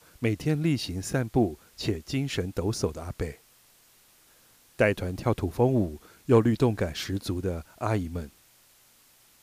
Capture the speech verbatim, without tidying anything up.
每天例行散步且精神抖擞的阿伯，带团跳土风舞又律动感十足的阿姨们。